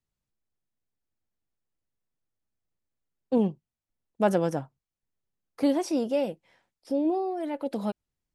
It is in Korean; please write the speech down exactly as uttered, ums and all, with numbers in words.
응, 맞아, 맞아. 그리고 사실 이게 국물이랄 것도 거의